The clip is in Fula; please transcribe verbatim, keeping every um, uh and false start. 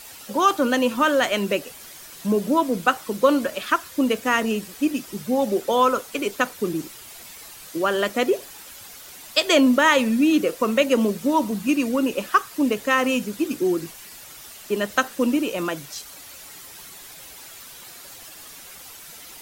gooto nani holla en bege mo goobu bakko gonɗo e hakkunde kaareji ɗiɗi goobu oolo eɗe takkondiri walla kadi eɗen mbaawi wiide ko mbege mo goobu giri woni e hakkunde kaareji ɗiɗi ooli ina takkondiri e majji